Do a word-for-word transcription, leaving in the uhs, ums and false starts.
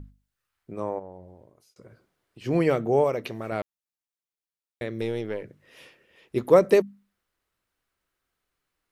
Nossa. Junho agora, que maravilha. É meio inverno. E quanto tempo?